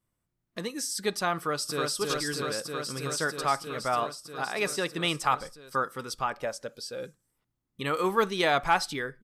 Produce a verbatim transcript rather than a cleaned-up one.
I think this is a good time for us to for us switch to, gears a bit, to, and we can start to, talking to, about, to, uh, I guess, like the main topic for, for this podcast episode. You know, over the uh, past year,